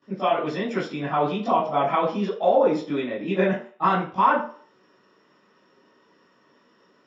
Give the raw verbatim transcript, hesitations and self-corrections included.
I thought it was interesting how he talked about how he's always doing it, even on pod.